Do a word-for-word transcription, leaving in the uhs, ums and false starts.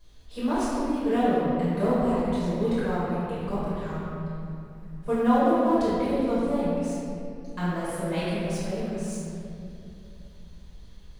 He must leave Rome and go back to the wood carving in Copenhagen, for no one wanted beautiful things unless the maker was famous.